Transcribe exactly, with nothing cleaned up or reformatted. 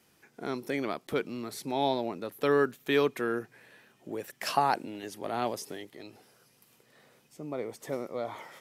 I'm thinking about putting a smaller one, the third filter with cotton is what I was thinking. Somebody was telling, well,